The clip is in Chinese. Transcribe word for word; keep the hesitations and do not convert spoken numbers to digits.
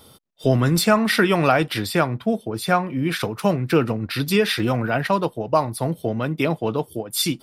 火门枪是用来指向突火枪与手铳这种直接使用燃烧的火棒从火门点火的火器，